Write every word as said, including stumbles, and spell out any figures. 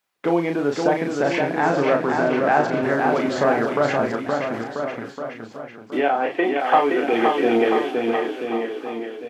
Going into the Going second into the session second as a representative, as compared to what you saw your freshman, your freshman, your freshman, your freshman, your freshman. Yeah, I think yeah, probably the biggest thing is